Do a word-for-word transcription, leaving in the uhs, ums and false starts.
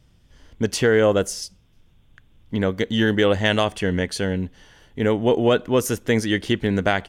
material that's, you know, you're gonna be able to hand off to your mixer? And, you know, what what what's the things that you're keeping in the back